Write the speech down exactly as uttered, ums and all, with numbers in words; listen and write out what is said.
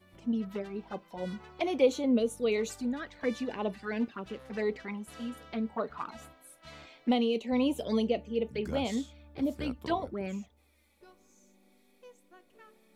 can be very helpful. In addition, most lawyers do not charge you out of your own pocket for their attorney's fees and court costs. Many attorneys only get paid if they win, and if they don't win,